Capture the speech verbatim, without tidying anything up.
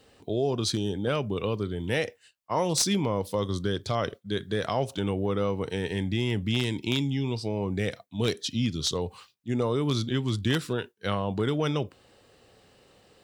orders here and there, but other than that, I don't see motherfuckers that tight that that often or whatever, and, and then being in uniform that much either. So you know, it was it was different, um, but it wasn't no